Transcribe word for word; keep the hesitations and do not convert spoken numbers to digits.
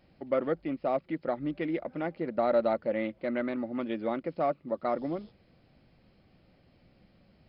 बर वक्त इंसाफ की फराहमी के लिए अपना किरदार अदा करें। कैमरामैन मोहम्मद रिजवान के साथ वकार गुमन।